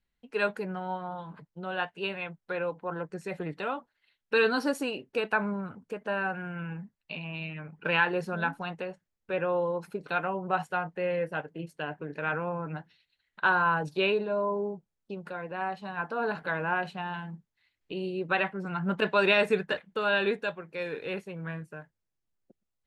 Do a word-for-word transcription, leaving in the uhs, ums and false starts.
creo que no, no la tiene, pero por lo que se filtró. Pero no sé si qué tan, qué tan eh, reales son las fuentes, pero filtraron bastantes artistas, filtraron a J-Lo, Kim Kardashian, a todas las Kardashian y varias personas. No te podría decir t- toda la lista porque es inmensa.